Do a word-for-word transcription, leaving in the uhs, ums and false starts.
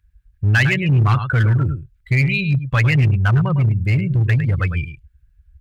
நயனின் மாக்களோடு கிழி பயனின் நம்மவின் வேந்துடையவையே.